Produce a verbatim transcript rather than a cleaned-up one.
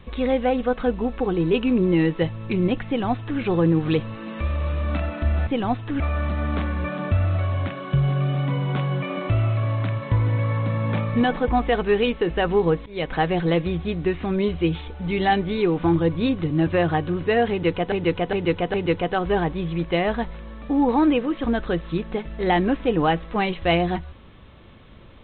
qui réveille votre goût pour les légumineuses. Une excellence toujours renouvelée. Excellence toujours. Notre conserverie se savoure aussi à travers la visite de son musée, du lundi au vendredi de neuf heures à douze heures et de quatorze heures à dix-huit heures, ou rendez-vous sur notre site la nocéloise point F R.